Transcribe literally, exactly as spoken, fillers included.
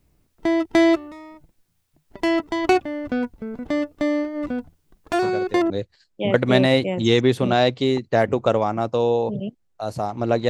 करते होंगे। Yes but yes मैंने यस। ये भी सुना है कि टैटू करवाना तो आसान, मतलब कि